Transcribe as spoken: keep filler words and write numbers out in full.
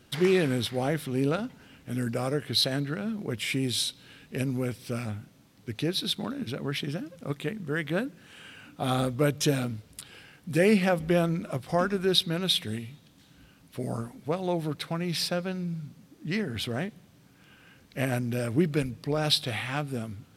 And his wife, Leela, and her daughter, Cassandra, which she's in with uh, the kids this morning. Is that where she's at? Okay, very good. Uh, but um, they have been a part of this ministry for well over twenty-seven years, right? And uh, we've been blessed to have them